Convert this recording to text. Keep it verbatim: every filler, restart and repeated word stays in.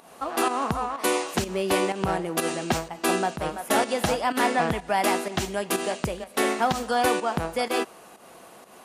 See me in the morning with a mouth back on my face. So you see I'm a lonely brother, and you know you got taste. I won't go to work today.